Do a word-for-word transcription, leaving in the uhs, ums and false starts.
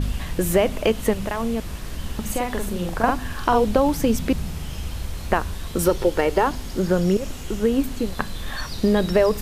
Z е централният на всяка снимка, а отдолу се изписва за победа, за мир, за истина. На две от